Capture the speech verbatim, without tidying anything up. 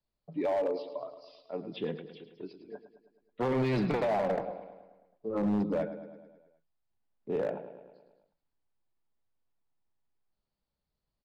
the auto spots out of the championship this year. Burnley is back. Burnley is back. Yeah.